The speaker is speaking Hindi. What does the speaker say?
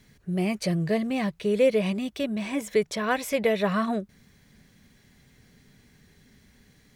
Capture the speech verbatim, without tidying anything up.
मैं जंगल में अकेले रहने के महज़ विचार से डर रहा हूँ।